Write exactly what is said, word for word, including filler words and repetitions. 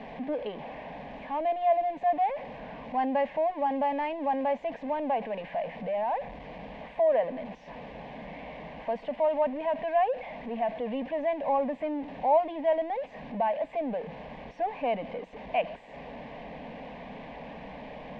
into eight. How many elements are there? one by four, one by nine, one by six, one by twenty-five. There are four elements. First of all, what we have to write? We have to represent all, this in, all these elements by a symbol. So here it is, X.